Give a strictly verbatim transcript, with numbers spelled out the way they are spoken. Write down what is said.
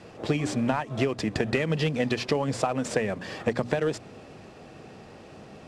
pleads not guilty to damaging and destroying Silent Sam, a Confederate